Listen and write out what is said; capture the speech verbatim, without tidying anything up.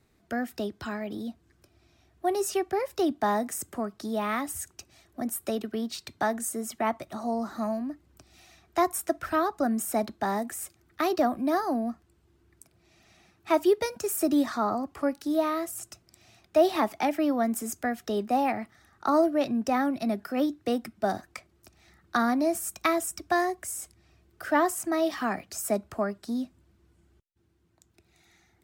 Birthday party. "When is your birthday, Bugs?" Porky asked, once they'd reached Bugs's rabbit hole home. "That's the problem," said Bugs. "I don't know." "Have you been to City Hall?" Porky asked. "They have everyone's birthday there, all written down in a great big book." "Honest?" asked Bugs. "Cross my heart," said Porky.